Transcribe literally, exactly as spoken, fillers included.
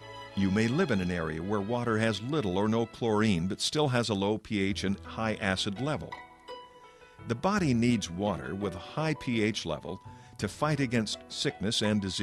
You may live in an area where water has little or no chlorine but still has a low pH and high acid level. The body needs water with a high pH level to fight against sickness and disease.